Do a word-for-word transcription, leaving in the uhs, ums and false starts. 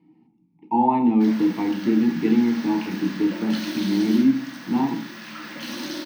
All I know is that by getting yourself into different communities, not